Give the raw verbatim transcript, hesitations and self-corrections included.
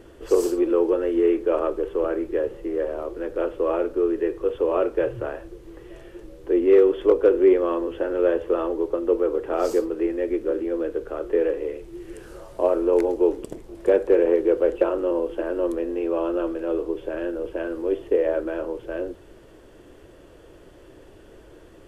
उस वक्त भी लोगों ने यही कहा कि सवारी कैसी है, आपने कहा सवार को भी देखो सवार कैसा है। तो ये उस वक्त भी इमाम हुसैन अलैहिस्सलाम को कंधों पे बैठा के मदीने की गलियों में दिखाते रहे और लोगों को कहते रहे कि पहचानो हुसैन और मिन्नी वाना मिनल हुसैन, हुसैन मुझसे है, मैं हुसैन